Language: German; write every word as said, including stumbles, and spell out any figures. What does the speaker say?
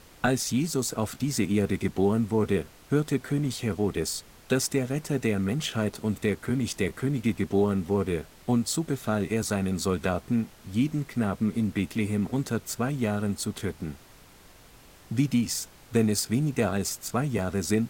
Als Jesus auf diese Erde geboren wurde, hörte König Herodes, dass der Retter der Menschheit und der König der Könige geboren wurde, und so befahl er seinen Soldaten, jeden Knaben in Bethlehem unter zwei Jahren zu töten. Wie dies, wenn es weniger als zwei Jahre sind,